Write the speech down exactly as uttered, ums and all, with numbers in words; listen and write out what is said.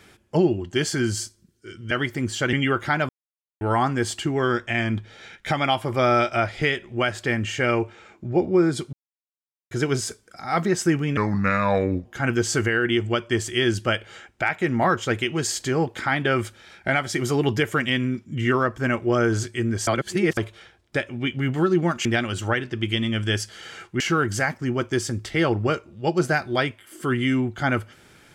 oh, this is, everything's shutting. You were kind of, we're on this tour and coming off of a, a hit West End show. What was, because it was, obviously we know now kind of the severity of what this is, but back in March, like it was still kind of, and obviously it was a little different in Europe than it was in the South. It's like that we, we really weren't shutting down. It was right at the beginning of this. We were sure exactly what this entailed. What, what was that like for you kind of